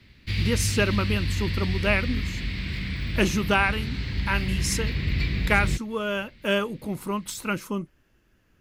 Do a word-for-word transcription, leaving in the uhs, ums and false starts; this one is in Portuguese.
desses armamentos ultramodernos ajudarem à missa caso a, a, o confronto se transforme